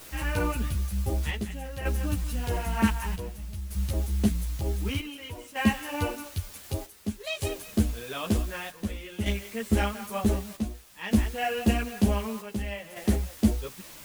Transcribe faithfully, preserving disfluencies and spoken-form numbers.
And tell them good time. We lick sound. Listen. Last night we lick a sound boy. And tell them one go there.